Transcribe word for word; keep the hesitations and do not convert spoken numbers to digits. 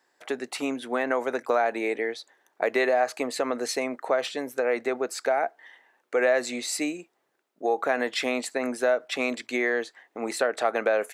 After the team's win over the Gladiators, I did ask him some of the same questions that I did with Scott, but as you see, we'll kind of change things up, change gears, and we start talking about a few